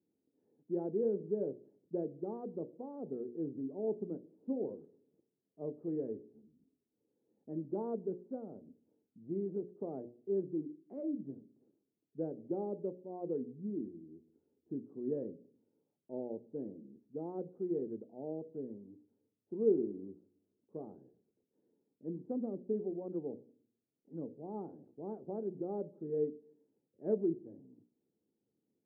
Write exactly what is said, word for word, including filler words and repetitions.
The idea is this, that God the Father is the ultimate source of creation. And God the Son, Jesus Christ, is the agent that God the Father used to create all things. God created all things through Christ. And sometimes people wonder, well, you know, why? Why, why did God create everything?